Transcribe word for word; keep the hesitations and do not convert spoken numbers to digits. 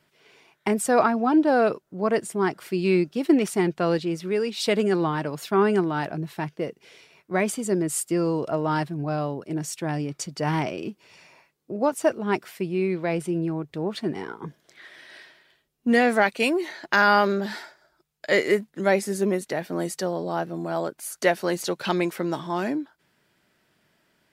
And so I wonder what it's like for you, given this anthology is really shedding a light or throwing a light on the fact that racism is still alive and well in Australia today. What's it like for you raising your daughter now? Nerve-wracking. Um, it, it, racism is definitely still alive and well. It's definitely still coming from the home.